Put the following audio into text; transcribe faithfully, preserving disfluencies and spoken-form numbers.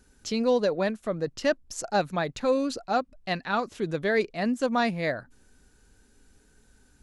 Tingle that went from the tips of my toes up and out through the very ends of my hair.